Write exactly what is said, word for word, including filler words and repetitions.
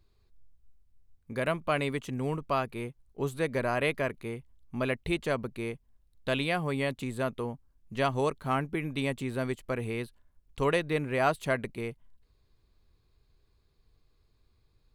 ਗਰਮ ਪਾਣੀ ਵਿੱਚ ਨੂਣ ਪਾ ਕੇ ਉਸਦੇ ਗਰਾਰੇ ਕਰਕੇ, ਮਲੱਠੀ ਚੱਬ ਕੇ, ਤਲੀਆਂ ਹੋਈਆਂ ਚੀਜ਼ਾਂ ਤੋਂ ਜਾਂ ਹੋਰ ਖਾਣ ਪੀਣ ਦੀਆਂ ਚੀਜ਼ਾਂ ਵਿੱਚ ਪਰਹੇਜ਼, ਥੋੜ੍ਹੇ ਦਿਨ ਰਿਆਜ਼ ਛੱਡ ਕੇ